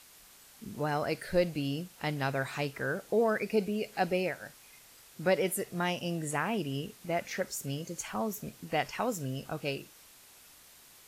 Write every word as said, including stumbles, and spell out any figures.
Well, it could be another hiker, or it could be a bear. But it's my anxiety that trips me to tells me that tells me, okay,